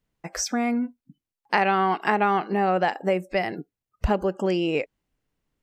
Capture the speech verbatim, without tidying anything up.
X ring. I don't I don't know that they've been publicly